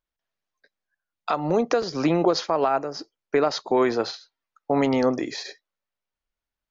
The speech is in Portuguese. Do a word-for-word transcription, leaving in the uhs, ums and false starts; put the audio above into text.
"Há muitas línguas faladas pelas coisas?" o menino disse.